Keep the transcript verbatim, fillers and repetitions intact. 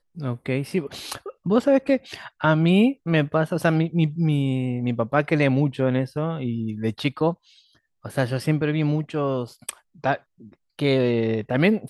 Ok, sí. Vos sabés que a mí me pasa, o sea, mi, mi, mi, mi papá que lee mucho en eso y de chico, o sea, yo siempre vi muchos ta- que también